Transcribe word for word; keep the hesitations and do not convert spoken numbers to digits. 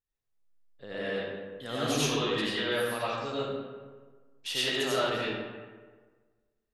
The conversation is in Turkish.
Ee, yanlış olabileceği veya farklı şeyleri tarif